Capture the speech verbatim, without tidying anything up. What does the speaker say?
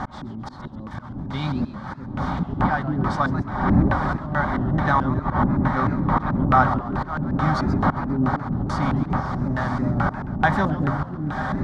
actions of being. The idea is like down the body uses it to see, and uh, I feel like